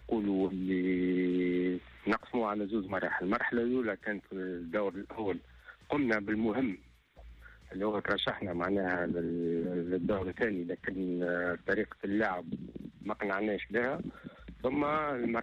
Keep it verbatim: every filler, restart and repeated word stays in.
نقولوا اللي نقسموا على زوج مراحل. المرحله الاولى كانت الدور الاول قمنا بالمهم اللي هو ترشحنا معناها للدور الثاني، لكن طريقه اللعب ما قنعناش بها. ثم